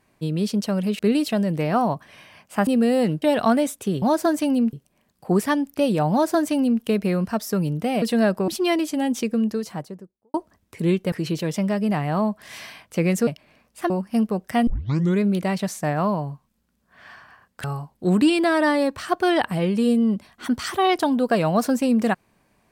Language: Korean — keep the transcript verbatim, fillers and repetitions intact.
님이 신청을 해주셨는데요. 사님은 Joel Honesty, 영어 선생님, 고삼 때 영어 선생님께 배운 팝송인데 소중하고 십 년이 지난 지금도 자주 듣고 들을 때 그 시절 생각이 나요. 제겐 소 참 행복한 노래입니다 하셨어요. 우리나라의 팝을 알린 한 팔 할 정도가 영어 선생님들